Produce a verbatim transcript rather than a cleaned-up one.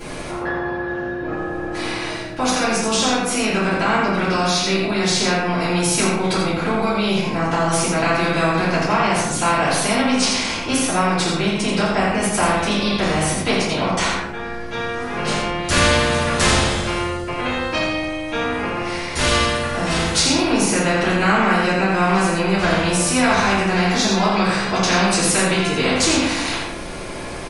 Poštovani slušalci, dobar dan, dobrodošli u još jednu emisiju Kulturni krugovi na talasima Radio Beograda dva. Ja sam Sara Arsenović i sa vama ću biti do petnaest sati i pedeset pet minuta. Čini mi se da je pred nama jedna veoma zanimljiva emisija, hajde da ne kažem odmah o čemu će sve biti riječi.